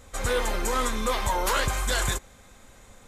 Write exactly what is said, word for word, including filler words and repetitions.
Running up my racks, got